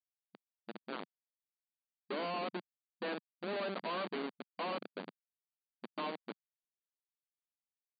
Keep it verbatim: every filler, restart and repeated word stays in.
God sent foreign armies on them.